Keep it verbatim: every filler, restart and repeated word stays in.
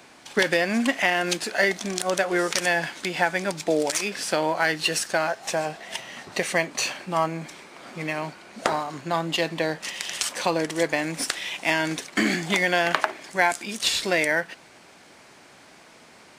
ribbon, and I didn't know that we were going to be having a boy, so I just got uh, different non, you know, um, non-gender colored ribbons, and you're going to wrap each layer